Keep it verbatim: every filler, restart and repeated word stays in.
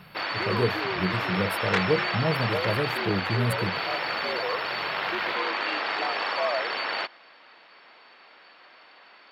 уходящий две тысячи двадцать второй год, можно ли сказать, что у Тюменской